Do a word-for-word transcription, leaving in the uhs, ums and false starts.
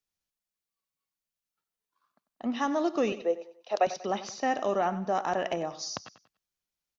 Yng nghanol y goedwig cefais bleser o wrando ar yr eos.